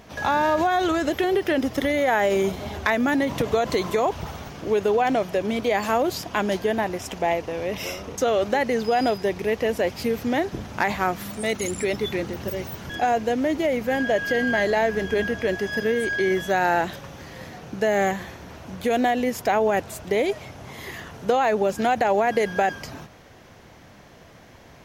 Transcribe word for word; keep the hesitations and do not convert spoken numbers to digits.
Uh, well, with the twenty twenty-three, I, I managed to get a job with one of the media house. I'm a journalist, by the way. So that is one of the greatest achievements I have made in twenty twenty-three. Uh, the major event that changed my life in twenty twenty-three is uh, the Journalist Awards Day. Though I was not awarded, but